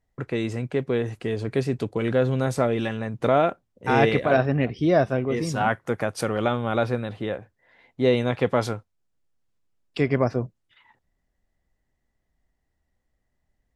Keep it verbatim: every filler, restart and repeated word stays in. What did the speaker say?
porque dicen que pues que eso que si tú cuelgas una sábila en la entrada, Ah, que eh, para las a- energías, algo así, ¿no? exacto, que absorbe las malas energías. Y ahí no, ¿qué pasó? ¿Qué, qué pasó?